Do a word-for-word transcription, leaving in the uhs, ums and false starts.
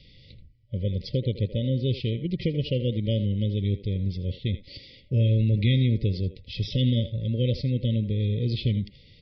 אבל הצחוק הקטן הזה, שבדיוק שבוע שעבר דיברנו מה זה להיות מזרחי, או ההומוגניות הזאת, ששמה, אמרו לשים אותנו באיזשהם